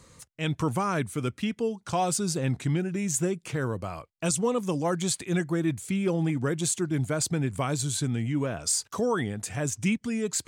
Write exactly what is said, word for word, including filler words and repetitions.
and provide for the people, causes, and communities they care about. As one of the largest integrated fee-only registered investment advisors in the U S, Corient has deeply experienced